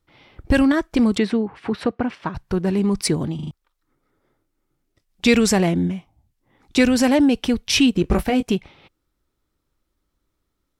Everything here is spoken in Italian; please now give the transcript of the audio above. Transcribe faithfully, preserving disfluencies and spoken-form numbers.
Per un attimo Gesù fu sopraffatto dalle emozioni. Gerusalemme, Gerusalemme che uccidi i profeti